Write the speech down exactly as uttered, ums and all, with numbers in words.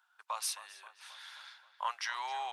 C'est passé en duo.